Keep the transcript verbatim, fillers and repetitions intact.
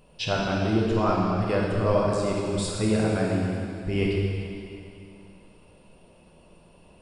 شرمنده تو هم اگر تو را از یک نسخه عملی به یک